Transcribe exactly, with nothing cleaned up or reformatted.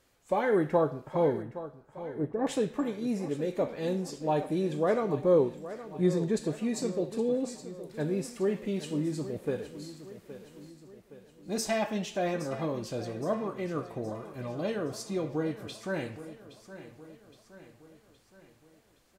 Fire retardant hose. It's actually pretty easy to make up ends like these right on the boat using just a few simple tools and these three-piece reusable fittings. This half-inch diameter hose has a rubber inner core and a layer of steel braid for strength.